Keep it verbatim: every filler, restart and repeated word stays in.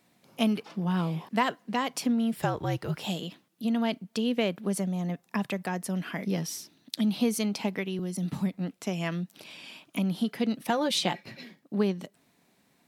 And wow, that, that to me felt mm-hmm. like, okay, you know what? David was a man after God's own heart. Yes. And his integrity was important to him. And he couldn't fellowship with